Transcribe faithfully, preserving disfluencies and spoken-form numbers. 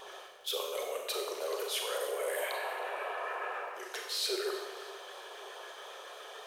so no one took notice right away. You consider